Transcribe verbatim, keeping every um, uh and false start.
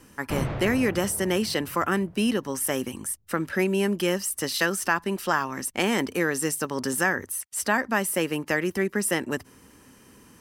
Market, they're your destination for unbeatable savings. From premium gifts to show-stopping flowers and irresistible desserts. Start by saving thirty-three percent with